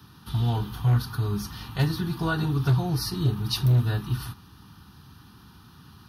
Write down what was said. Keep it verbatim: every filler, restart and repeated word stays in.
more particles, and it will be colliding with the whole scene, which means that if